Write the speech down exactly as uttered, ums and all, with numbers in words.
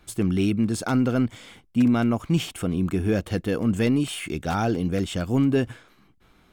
aus dem Leben des anderen, die man noch nicht von ihm gehört hätte, und wenn ich, egal in welcher Runde,